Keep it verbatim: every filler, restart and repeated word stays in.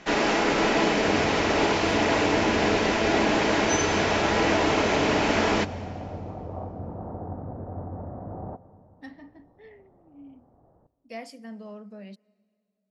Gerçekten doğru böyle.